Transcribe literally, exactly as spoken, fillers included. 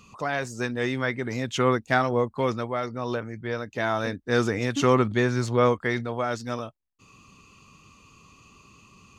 classes in there. You might get an intro to accounting. Well, of course, nobody's going to let me be an accountant. There's an intro to business. Well, okay, nobody's going to